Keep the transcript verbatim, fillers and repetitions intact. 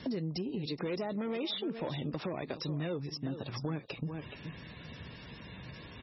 had indeed a great admiration for him before I got to know his method of working.